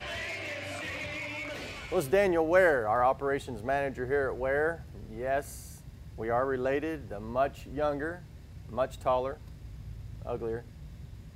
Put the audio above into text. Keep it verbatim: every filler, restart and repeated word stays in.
Well, it's Daniel Ware, our operations manager here at Ware. Yes, we are related, much younger, much taller, uglier.